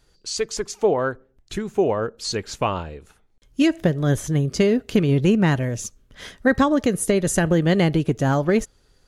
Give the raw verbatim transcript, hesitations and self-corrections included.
six six four, two four six five. You've been listening to Community Matters. Republican State Assemblyman Andy Goodell